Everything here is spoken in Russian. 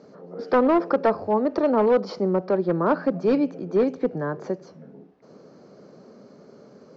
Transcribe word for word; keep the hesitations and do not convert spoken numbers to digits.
Установка тахометра на лодочный мотор Ямаха девять и девять пятнадцать.